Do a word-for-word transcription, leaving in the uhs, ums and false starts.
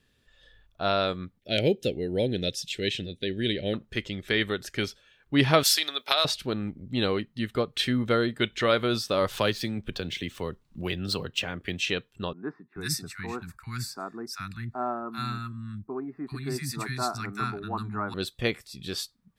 Um, I hope that we're wrong in that situation, that they really aren't picking favorites, because we have seen in the past when, you know, you've got two very good drivers that are fighting potentially for wins or championship. Not in this situation, this situation of, course, of course, sadly. sadly. Um, um, but when you see situations, when you see situations like that, like and the number, one driver is picked, you just